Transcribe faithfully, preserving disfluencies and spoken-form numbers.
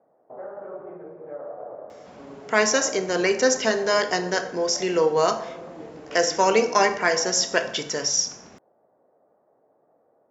Prices in the latest tender ended mostly lower as falling oil prices spread jitters.